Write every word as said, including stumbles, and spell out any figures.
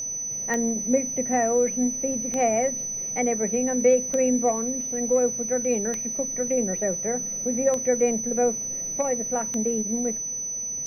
and milk the cows and feed the calves and everything, and bake cream buns and go out for their dinners and cook their dinners out there. We'd be out there then till about five o'clock in the evening with